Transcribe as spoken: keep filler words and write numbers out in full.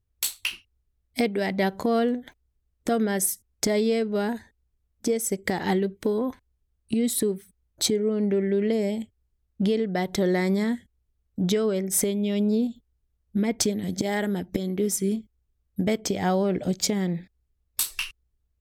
Edward Akol, Thomas Tayebwa, Jessica Alupo, Yusuf Chirundulule, Gilbert Olanya, Joel Senyonyi, Martin Ojara Mapinduzi, Betty Aol Ochan.